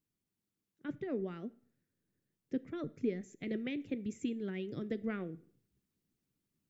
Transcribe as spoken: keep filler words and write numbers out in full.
After a while, the crowd clears and a man can be seen lying on the ground.